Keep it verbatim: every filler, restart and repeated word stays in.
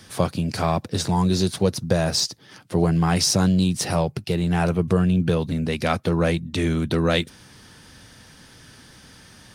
fucking cop, as long as it's what's best for when my son needs help getting out of a burning building. They got the right dude, the right